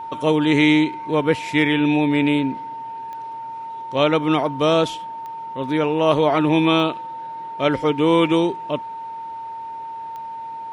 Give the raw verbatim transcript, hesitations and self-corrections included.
قوله وبشر المؤمنين. قال ابن عباس رضي الله عنهما: الحدود